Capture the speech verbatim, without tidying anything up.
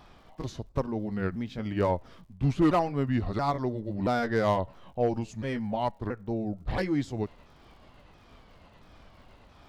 तो सत्तर लोगों ने एडमिशन लिया। दूसरे राउंड में भी हजार लोगों को बुलाया गया और उसमें मात्र दो ढाई सौ